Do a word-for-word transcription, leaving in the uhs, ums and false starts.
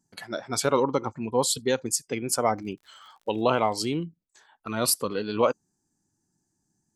إحنا إحنا سعر الأوردر كان في المتوسط بيقف من ستة جنيه لسبعة جنيه، والله العظيم أنا يا اسطى ال الوقت